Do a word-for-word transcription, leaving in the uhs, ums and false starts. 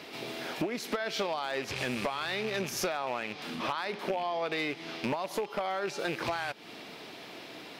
We specialize in buying and selling high quality muscle cars and classics.